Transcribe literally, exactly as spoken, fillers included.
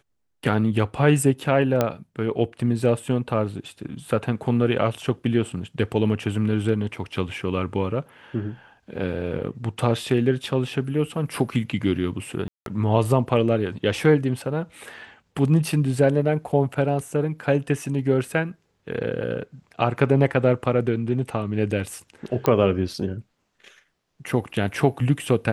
Yani yapay zekayla böyle optimizasyon tarzı işte zaten konuları az çok biliyorsunuz. Depolama çözümleri üzerine çok çalışıyorlar bu ara. Hı hı. Ee, bu tarz şeyleri çalışabiliyorsan çok ilgi görüyor bu süreç. Muazzam paralar ya. Ya şöyle diyeyim sana. Bunun için düzenlenen konferansların kalitesini görsen e, arkada ne kadar para döndüğünü tahmin edersin. O kadar diyorsun yani. Çok yani çok lüks otel.